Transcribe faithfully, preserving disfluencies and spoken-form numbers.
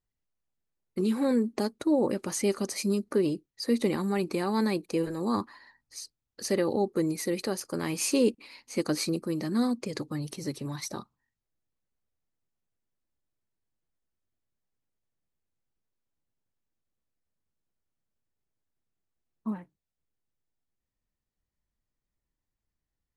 日本だと、やっぱ生活しにくい、そういう人にあんまり出会わないっていうのは、そそれをオープンにする人は少ないし、生活しにくいんだなっていうところに気づきました。はい。